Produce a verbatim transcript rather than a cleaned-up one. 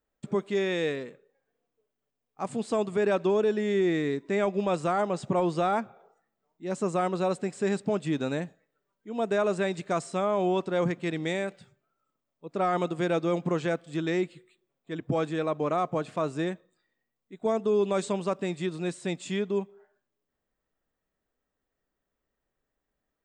porque a função do vereador, ele tem algumas armas para usar, e essas armas elas têm que ser respondidas, né? E uma delas é a indicação, outra é o requerimento, outra arma do vereador é um projeto de lei que, que ele pode elaborar, pode fazer. E quando nós somos atendidos nesse sentido,